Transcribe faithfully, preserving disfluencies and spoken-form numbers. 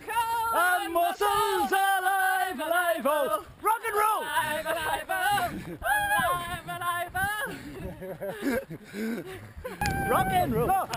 And muscles alive, alive, oh! Rock and roll! Alive, alive, oh! Alive, alive, oh! Rock and roll!